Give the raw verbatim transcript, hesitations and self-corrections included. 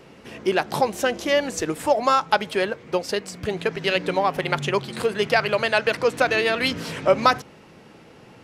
Et la trente-cinquième, c'est le format habituel dans cette Sprint Cup. Et directement, Raffaele Marcello qui creuse l'écart. Il emmène Albert Costa derrière lui. Euh, Matt